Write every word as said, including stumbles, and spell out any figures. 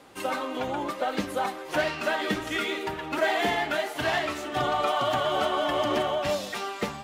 Lutalica, čekajući vreme srećno.